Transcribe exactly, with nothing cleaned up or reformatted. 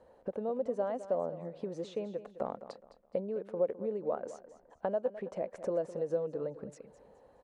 But the moment his eyes fell on her, he was ashamed of the thought, and knew it for what it really was, another pretext to lessen his own delinquency.